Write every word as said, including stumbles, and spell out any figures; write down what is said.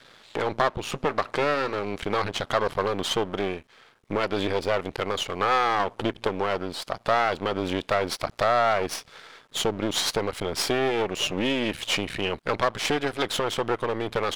É um papo super bacana, no final a gente acaba falando sobre moedas de reserva internacional, criptomoedas estatais, moedas digitais estatais, sobre o sistema financeiro, SWIFT, enfim. É um papo cheio de reflexões sobre a economia internacional.